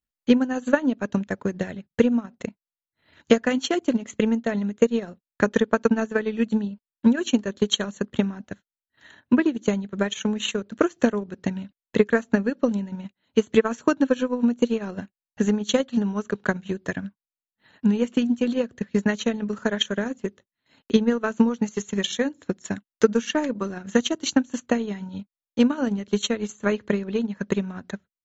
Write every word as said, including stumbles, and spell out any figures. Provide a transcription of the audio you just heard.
Им и название потом такое дали — приматы. И окончательный экспериментальный материал, который потом назвали людьми, не очень-то отличался от приматов. Были ведь они, по большому счету, просто роботами, прекрасно выполненными из превосходного живого материала, с замечательным мозгом-компьютером. Но если интеллект их изначально был хорошо развит и имел возможность совершенствоваться, то душа их была в зачаточном состоянии и мало не отличались в своих проявлениях от приматов.